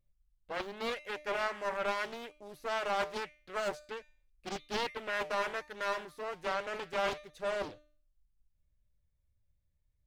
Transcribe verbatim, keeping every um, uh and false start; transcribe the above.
पहिने एकरा महारानी उषाराजे ट्रस्ट क्रिकेट मैदानक नाम सँ जानल जाइत छल।